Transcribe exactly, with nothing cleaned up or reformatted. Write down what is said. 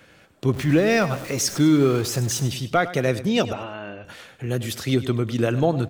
populaire, est-ce que ça ne signifie pas qu'à l'avenir, bah, l'industrie automobile allemande ne